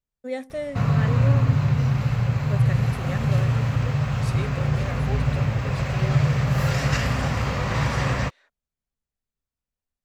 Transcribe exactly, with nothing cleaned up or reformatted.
¿Estudiaste algo o estás estudiando algo? Sí, pues mira, justo estudio matemáticas.